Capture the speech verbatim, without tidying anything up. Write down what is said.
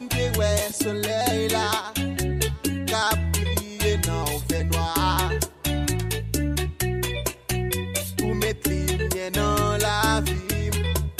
Le soleil là, qu'a brillé dans le fait noir. Pour mettre lumière dans la vie,